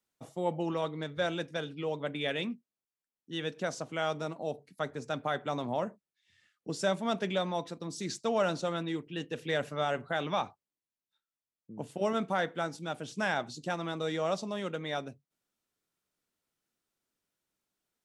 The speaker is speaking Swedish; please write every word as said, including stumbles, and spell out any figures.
få bolag med väldigt, väldigt låg värdering, givet kassaflöden och faktiskt den pipeline de har. Och sen får man inte glömma också att de sista åren så har man gjort lite fler förvärv själva. Och får de en pipeline som är för snäv så kan de ändå göra som de gjorde med